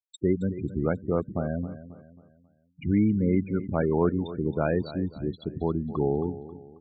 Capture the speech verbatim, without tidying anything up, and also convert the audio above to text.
Statement to direct our plan. Three major priorities for the diocese is supporting goals.